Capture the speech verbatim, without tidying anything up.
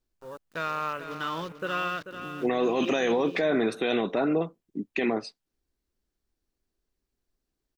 Vodka, ¿alguna otra? Una otra de vodka, me la estoy anotando. ¿Y qué más?